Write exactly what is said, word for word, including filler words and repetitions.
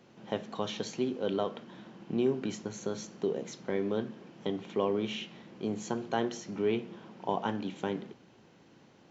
have cautiously allowed new businesses to experiment and flourish in sometimes grey or undefined